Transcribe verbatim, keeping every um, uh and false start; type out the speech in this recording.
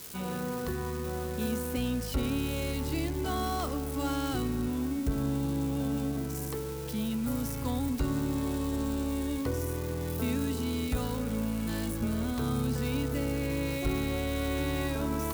E sentir de novo a luz que nos conduz, fios de ouro nas mãos de Deus.